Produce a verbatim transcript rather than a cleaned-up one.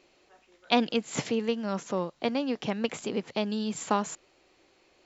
and it's filling also and then you can mix it with any sauce